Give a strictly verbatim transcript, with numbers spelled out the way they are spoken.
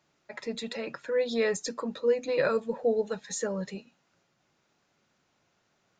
It is expected to take three years to completely overhaul the facility.